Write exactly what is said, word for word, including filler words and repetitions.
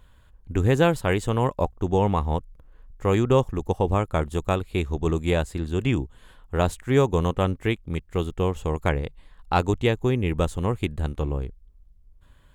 দুহেজাৰ চাৰি চনৰ অক্টোবৰ মাহত ত্ৰয়োদশ লোকসভাৰ কাৰ্যকাল শেষ হ'বলগীয়া আছিল যদিও ৰাষ্ট্ৰীয় গণতান্ত্ৰিক মিত্ৰজোঁটৰ চৰকাৰে আগতীয়াকৈ নিৰ্বাচনৰ সিদ্ধান্ত লয়।